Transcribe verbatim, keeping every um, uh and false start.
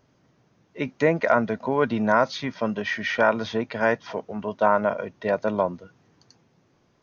Ik denk aan de coördinatie van de sociale zekerheid voor onderdanen uit derde landen.